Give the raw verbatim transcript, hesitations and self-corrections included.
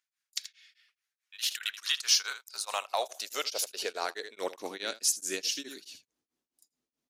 Nicht nur die politische, sondern auch die wirtschaftliche Lage in Nordkorea ist sehr schwierig.